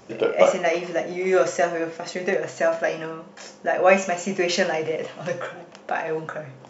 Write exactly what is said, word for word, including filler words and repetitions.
as in like if like you yourself you're frustrated with yourself like you know like why is my situation like that I will cry but I won't cry